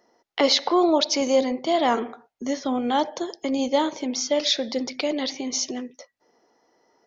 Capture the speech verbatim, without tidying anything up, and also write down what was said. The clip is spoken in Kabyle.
Acku ur ttidirent ara di twennaḍt anida timsal cuddent kan ar tineslemt.